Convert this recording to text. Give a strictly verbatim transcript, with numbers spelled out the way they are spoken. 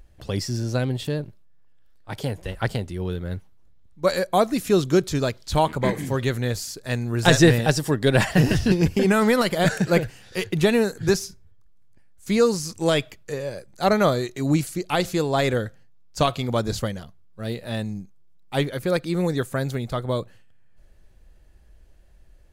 places as them and shit. I can't think. I can't deal with it, man. But it oddly feels good to like talk about forgiveness and resentment, as if as if we're good at it. You know what I mean? Like, like it, genuinely, this feels like uh, I don't know. We feel, I feel lighter talking about this right now, right? And I, I feel like even with your friends, when you talk about